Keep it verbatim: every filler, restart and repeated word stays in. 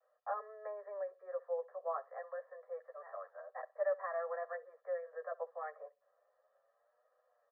amazingly beautiful to watch and listen to. Just that, that pitter patter whenever he's doing the double Florentine.